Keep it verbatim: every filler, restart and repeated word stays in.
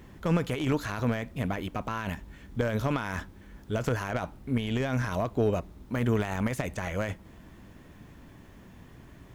ก็เมื่อกี้อีลูกค้าคนนี้เห็นป่ะอีป้าป้าเนี่ยเดินเข้ามาแล้วสุดท้ายแบบมีเรื่องหาว่ากูแบบไม่ดูแลไม่ใส่ใจเว้ย